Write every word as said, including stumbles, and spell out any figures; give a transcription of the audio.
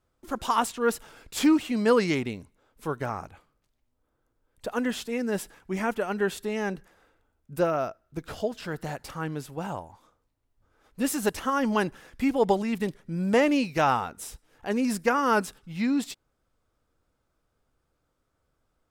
preposterous, too humiliating for God. To understand this, we have to understand the, the culture at that time as well. This is a time when people believed in many gods, and these gods used